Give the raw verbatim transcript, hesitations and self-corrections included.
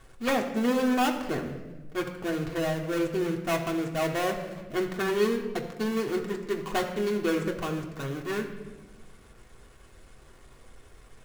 Yes, me and Maxim, exclaimed Ted, raising himself on his elbow and turning a keenly interested, questioning gaze upon the stranger.